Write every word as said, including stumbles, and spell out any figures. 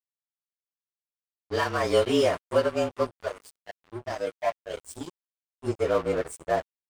La mayoría fueron en contra de su captura de Carter y de la universidad.